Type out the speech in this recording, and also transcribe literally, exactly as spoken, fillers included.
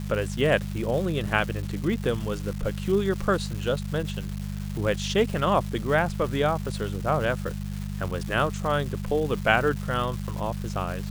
but as yet the only inhabitant to greet them was the peculiar person just mentioned, who had shaken off the grasp of the officers without effort, and was now trying to pull the battered crown from off his eyes.